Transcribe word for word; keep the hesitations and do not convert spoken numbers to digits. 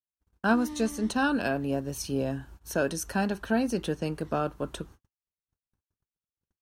I was just in town earlier this year, so it is kind of crazy to think about what took